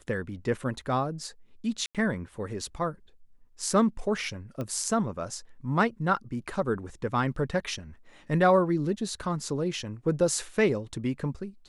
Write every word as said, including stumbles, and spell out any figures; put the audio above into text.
there be different gods, each caring for his part, some portion of some of us might not be covered with divine protection, and our religious consolation would thus fail to be complete.